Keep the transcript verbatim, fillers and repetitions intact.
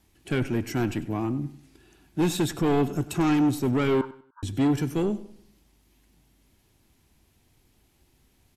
totally tragic one. This is called At Times the Road is Beautiful.